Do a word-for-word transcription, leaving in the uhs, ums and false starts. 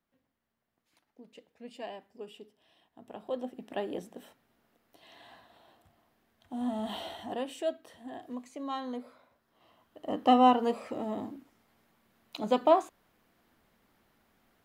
включая площадь проходов и проездов. Расчет максимальных товарных запасов